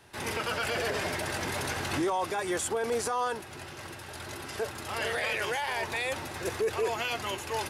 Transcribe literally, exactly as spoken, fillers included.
You all got your swimmies on? I ain't ready to ride, man. I don't have no snorkel.